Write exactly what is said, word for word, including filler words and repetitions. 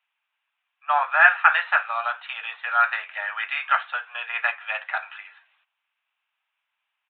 Nofel hanesyddol anturus i'r arddegau wedi'i gosod yn yr ddeuddegfed ganrif.